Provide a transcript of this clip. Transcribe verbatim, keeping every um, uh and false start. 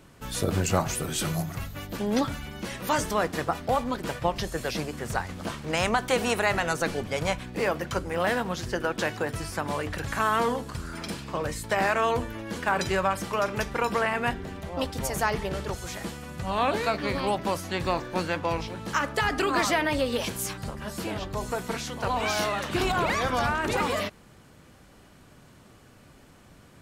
Sad mi je žao što nisam umro. Vas dvoje treba odmah da počnete da živite zajedno. Nemate vi vremena za gubljenje. Vi ovde kod Milena možete da očekujete samo ovaj krkanluk, kolesterol, kardiovaskularne probleme. Mikica zaljubljenu drugu ženu. Ali kakve gluposti, gospode Bože. A ta druga žena je Jeca. Koliko je pršuta piše.